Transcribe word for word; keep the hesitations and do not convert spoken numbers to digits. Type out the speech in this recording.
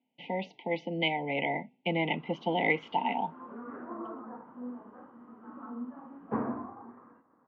first-person narrator in an epistolary style.